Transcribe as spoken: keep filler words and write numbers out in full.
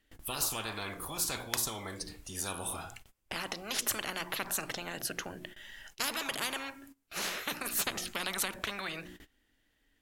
Was war denn dein größter, großer Moment dieser Woche? Er hatte nichts mit einer Katzenklingel zu tun, aber mit einem, das hätte ich beinahe gesagt, Pinguin.